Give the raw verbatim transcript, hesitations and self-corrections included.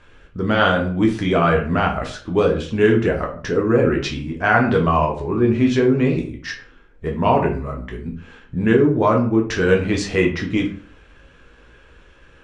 The man with the iron mask was no doubt a rarity and a marvel in his own age. In modern London, no one would turn his head to give